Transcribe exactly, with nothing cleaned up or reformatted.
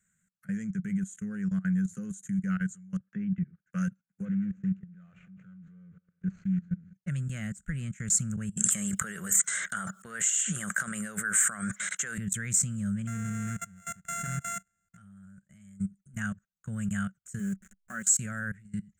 I think the biggest storyline is those two guys and what they do. But what are you thinking, Josh, in terms of this season? I mean, yeah, it's pretty interesting the way you, know, you put it with uh, Busch, you know, coming over from Joe Gibbs Racing, you know, many, uh, and now going out to R C R, who